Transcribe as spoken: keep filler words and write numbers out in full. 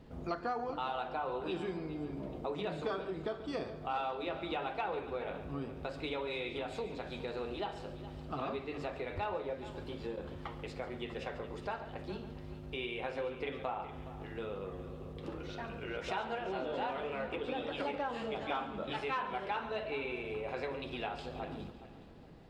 La cau? Ah, la cau, oui. Au girasol. Un quartier? Ah, oui, puis il y a la cau encore. Oui. Parce qu'il y a les girasols aquí que són hilats. Ah. Tens aquí la cau, il y a dos petits escarrillets de chaque costat, aquí, i has on trempa le... le chambre, i puis la camba, i has on hilats aquí.